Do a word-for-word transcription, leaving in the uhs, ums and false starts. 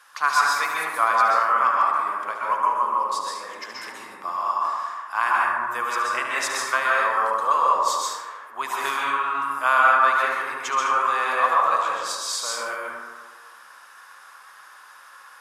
Classic thing for guys growing up, you know, playing rock and roll on stage, drinking in the bar, and there was an endless conveyor of girls with whom uh, they could enjoy all their other pleasures. So